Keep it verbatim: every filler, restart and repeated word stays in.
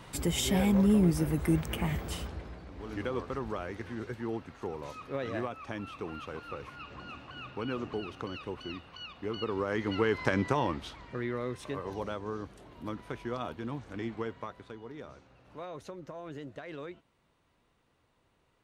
To share news of a good catch. You'd have a bit of rag if you if you hold the trawl up. Oh, yeah. You had ten stones out of fish. When the other boat was coming close to you, you have a bit of rag and wave ten times. Or your skin. Or whatever amount of fish you had, you know, and he'd wave back and say what he had. Well, sometimes in daylight,